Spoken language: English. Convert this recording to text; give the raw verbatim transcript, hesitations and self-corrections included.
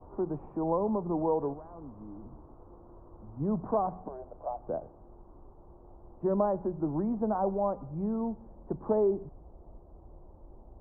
for the shalom of the world around you, you prosper in the process. Jeremiah says, the reason I want you to pray